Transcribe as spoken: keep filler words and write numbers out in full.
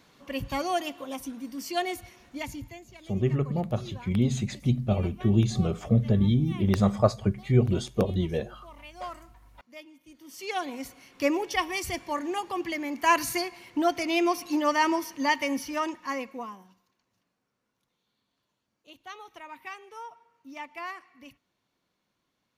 Son développement particulier s'explique par le tourisme frontalier et les infrastructures de sports d'hiver. Que muchas veces por no complementarse no tenemos y no damos la atención adecuada. Estamos trabajando y acá